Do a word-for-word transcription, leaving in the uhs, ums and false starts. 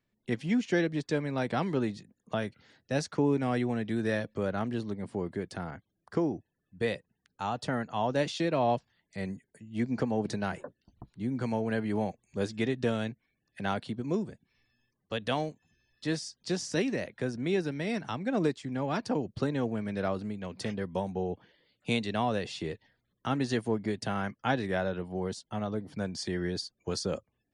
If you straight up just tell me, like, I'm really, like, that's cool and all, you want to do that, but I'm just looking for a good time. Cool. Bet. I'll turn all that shit off, and you can come over tonight. You can come over whenever you want. Let's get it done, and I'll keep it moving. But don't just just say that, because me as a man, I'm going to let you know. I told plenty of women that I was meeting on Tinder, Bumble, Hinge, and all that shit. I'm just here for a good time. I just got a divorce. I'm not looking for nothing serious. What's up?